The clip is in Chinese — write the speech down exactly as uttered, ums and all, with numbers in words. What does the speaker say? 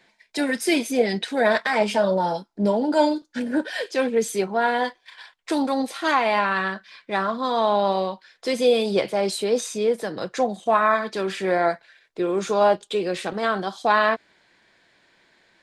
就是最近突然爱上了农耕，就是喜欢种种菜呀，然后最近也在学习怎么种花儿，就是比如说这个什么样的花